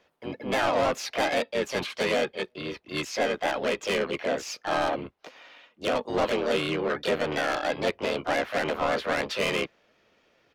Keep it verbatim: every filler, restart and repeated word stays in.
No, well, it's it's interesting that it, you, you said it that way too, because um, you know, lovingly you were given a, a nickname by a friend of ours, Ryan Cheney.